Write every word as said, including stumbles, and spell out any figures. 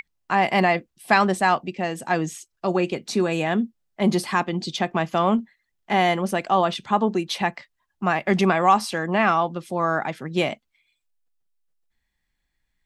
I and I found this out because I was awake at two a.m. and just happened to check my phone and was like, oh, I should probably check my or do my roster now before I forget.